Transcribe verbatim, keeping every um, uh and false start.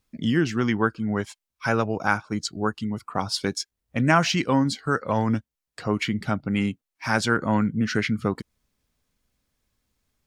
years really working with high-level athletes, working with CrossFit. And now she owns her own coaching company, has her own nutrition focus.